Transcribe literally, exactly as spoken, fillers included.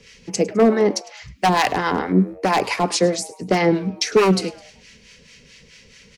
authentic moment that um, that captures them true to